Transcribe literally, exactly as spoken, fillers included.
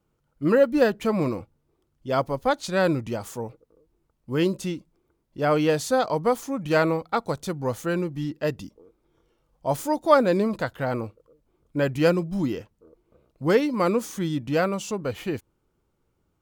Mmerɛ bi a atwa mu no, Yaw papa kyerɛɛ no duaforo. Eyi nti, Yaw yɛɛ sɛ ɔbɛforo dua no akɔte borɔfrɛ no bi adi. Ɔforo kɔɔ n'anim kakra no, na dua no buiɛ. Eyi ma no firii dua no so bɛhwee.